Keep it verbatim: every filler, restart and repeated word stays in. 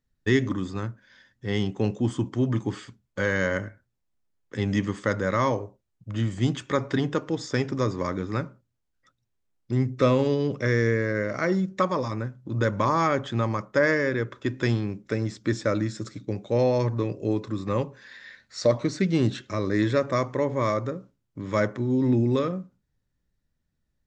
negros, né, em concurso público é, em nível federal de vinte para trinta por cento das vagas, né? Então, é, aí tava lá, né? O debate na matéria, porque tem, tem especialistas que concordam, outros não. Só que é o seguinte, a lei já está aprovada, vai para o Lula